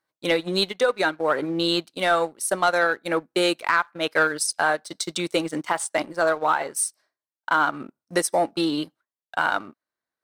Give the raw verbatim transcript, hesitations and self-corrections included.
you know, you need Adobe on board and you need, you know, some other, you know, big app makers uh, to, to do things and test things. Otherwise, um, this won't be, um,